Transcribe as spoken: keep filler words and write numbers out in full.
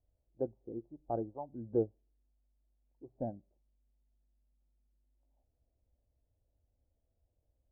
d'adjectif, par exemple de ou sent.